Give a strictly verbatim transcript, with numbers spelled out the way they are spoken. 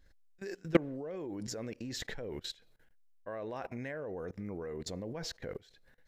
The, the roads on the East Coast are a lot narrower than the roads on the West Coast.